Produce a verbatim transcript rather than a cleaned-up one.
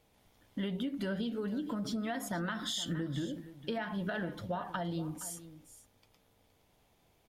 Le duc de Rivoli continua sa marche le deux et arriva le trois à Linz.